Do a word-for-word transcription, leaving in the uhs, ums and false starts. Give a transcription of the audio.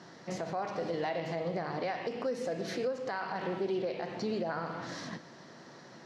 forte dell'area sanitaria e questa difficoltà a reperire attività